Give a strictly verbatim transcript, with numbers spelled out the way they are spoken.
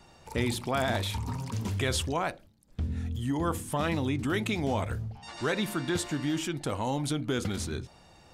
Hey, Splash, guess what? You're finally drinking water, ready for distribution to homes and businesses.